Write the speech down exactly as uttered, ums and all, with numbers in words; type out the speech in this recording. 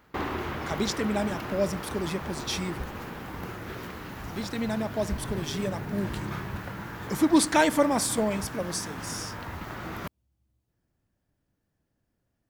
Acabei de terminar minha pós em Psicologia Positiva. Acabei de terminar minha pós em Psicologia na P U C. Eu fui buscar informações para vocês.